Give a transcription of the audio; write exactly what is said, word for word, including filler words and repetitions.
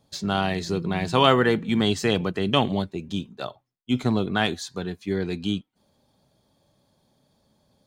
nice, look nice. However, they you may say it, but they don't want the geek though. You can look nice, but if you're the geek,